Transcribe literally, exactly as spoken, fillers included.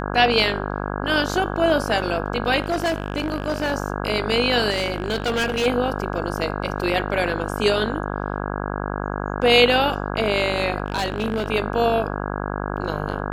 Está bien. No, yo puedo serlo. Tipo, hay cosas, tengo cosas eh, medio de no tomar riesgos, tipo, no sé, estudiar programación, pero eh, al mismo tiempo, nada.